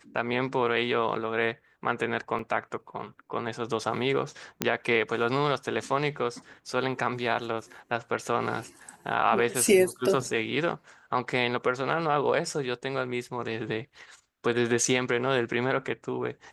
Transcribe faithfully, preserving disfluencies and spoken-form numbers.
También por ello logré mantener contacto con, con esos dos amigos, ya que pues los números telefónicos suelen cambiarlos las personas a a veces incluso Cierto. seguido, aunque en lo personal no hago eso, yo tengo el mismo desde pues desde siempre, ¿no? Del primero que tuve.